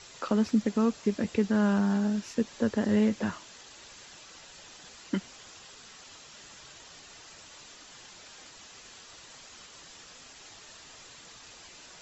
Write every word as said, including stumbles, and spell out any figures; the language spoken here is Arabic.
خلاص انت جاوبت، يبقى كده ستة تلاتة.